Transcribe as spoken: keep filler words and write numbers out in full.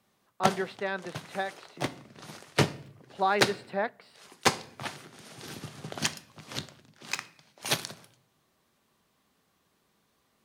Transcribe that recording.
understand this text, to apply this text.